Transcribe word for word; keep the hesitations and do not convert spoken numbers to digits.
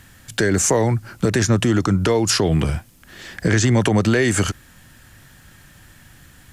telefoon, dat is natuurlijk een doodzonde. Er is iemand om het leven